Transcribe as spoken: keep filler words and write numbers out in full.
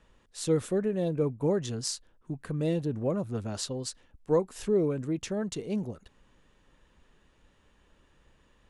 Sir Ferdinando Gorges, who commanded one of the vessels, broke through and returned to England.